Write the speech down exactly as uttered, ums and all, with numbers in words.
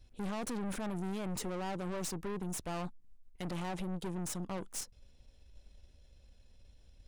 He halted in front of the inn to allow the horse a breathing spell, and to have him give him some oats.